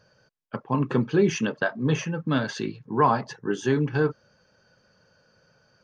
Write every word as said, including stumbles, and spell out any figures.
Upon completion of that mission of mercy, Wright resumed her